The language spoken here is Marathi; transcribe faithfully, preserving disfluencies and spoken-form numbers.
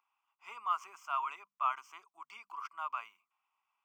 हे माझे सावळे पाडसे उठी कृष्णाबाई.